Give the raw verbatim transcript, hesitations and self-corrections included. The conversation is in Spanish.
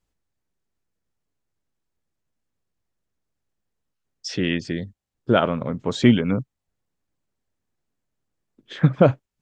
Sí, sí. Claro, no, imposible, ¿no?